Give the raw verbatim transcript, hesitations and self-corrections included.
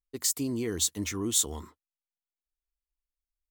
sixteen years in Jerusalem.